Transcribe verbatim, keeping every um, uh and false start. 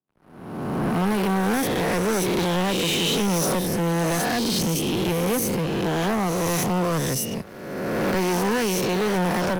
ощущение собственной радости и ответственности на равном возрасте. Повезло, если люди, на которых